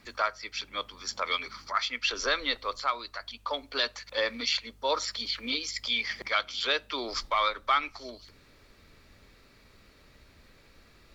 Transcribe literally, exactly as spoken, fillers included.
licytację przedmiotów wystawionych właśnie przeze mnie. To cały taki komplet myśli borskich, miejskich, gadżetów, powerbanków,